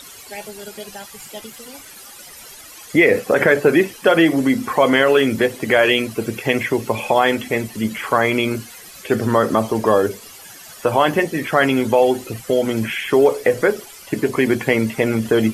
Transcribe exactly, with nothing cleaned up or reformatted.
describe a little bit about the study for us? Yes. Okay, so this study will be primarily investigating the potential for high-intensity training to promote muscle growth. So high-intensity training involves performing short efforts, typically between ten and thirty